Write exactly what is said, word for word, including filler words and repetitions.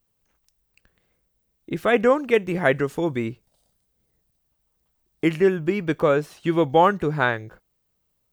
If I don't get the hydrophoby, it will be because you were born to hang.